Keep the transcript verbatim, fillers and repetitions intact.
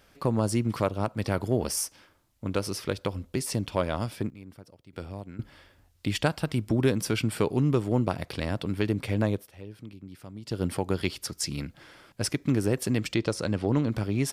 Komma sieben Quadratmeter groß. Und das ist vielleicht doch ein bisschen teuer, finden jedenfalls auch die Behörden. Die Stadt hat die Bude inzwischen für unbewohnbar erklärt und will dem Kellner jetzt helfen, gegen die Vermieterin vor Gericht zu ziehen. Es gibt ein Gesetz, in dem steht, dass eine Wohnung in Paris